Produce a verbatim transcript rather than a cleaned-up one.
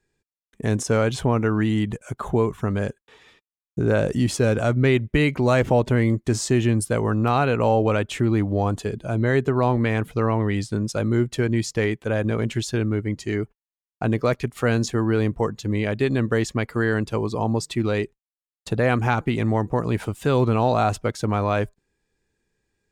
And so I just wanted to read a quote from it that you said, "I've made big life-altering decisions that were not at all what I truly wanted. I married the wrong man for the wrong reasons. I moved to a new state that I had no interest in moving to. I neglected friends who were really important to me. I didn't embrace my career until it was almost too late. Today I'm happy and, more importantly, fulfilled in all aspects of my life.